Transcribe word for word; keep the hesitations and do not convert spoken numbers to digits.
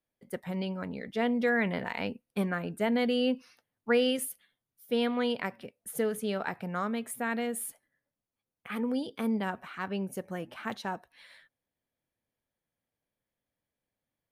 depending on your gender and an, an identity, race, family, ec- socioeconomic status, and we end up having to play catch up